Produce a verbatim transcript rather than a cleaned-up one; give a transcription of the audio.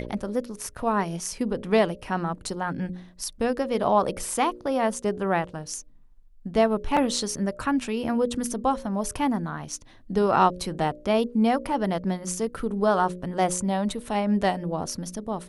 and the little squires, who would really come up to London, spoke of it all exactly as did the Ratlers. There were parishes in the country in which Mister Boffin was canonized, though up to that date no cabinet minister could well have been less known to fame than was Mister Boffin.